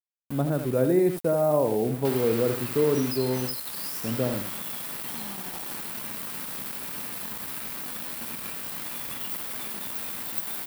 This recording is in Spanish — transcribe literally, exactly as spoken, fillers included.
más naturaleza o un poco de lugares históricos? Contame.